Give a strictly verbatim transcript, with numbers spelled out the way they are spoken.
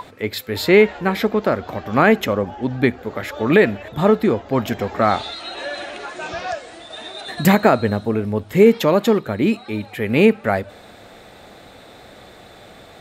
এক্সপ্রেসে নাশকতার ঘটনায় চরম উদ্বেগ প্রকাশ করলেন ভারতীয় পর্যটকরা। ঢাকা বেনাপোলের মধ্যে চলাচলকারী এই ট্রেনে প্রায়